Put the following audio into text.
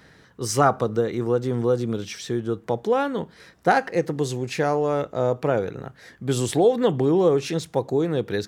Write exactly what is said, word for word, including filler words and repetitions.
Запада и Владимира Владимировича все идет по плану, так это бы звучало э, правильно. Безусловно, было очень спокойное пресс